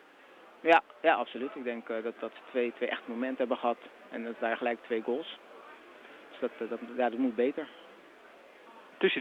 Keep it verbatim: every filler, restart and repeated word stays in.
Ja, ja, absoluut. Ik denk uh, dat, dat ze twee, twee echt momenten hebben gehad en dat waren gelijk twee goals. Dus dat, dat, ja, dat moet beter.